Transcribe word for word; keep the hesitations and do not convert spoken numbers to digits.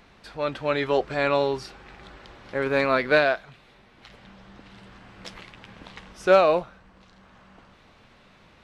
one hundred twenty volt panels, everything like that. So